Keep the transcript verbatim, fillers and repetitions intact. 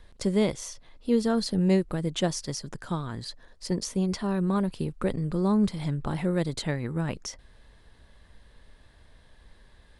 To this, he was also moved by the justice of the cause, since the entire monarchy of Britain belonged to him by hereditary right.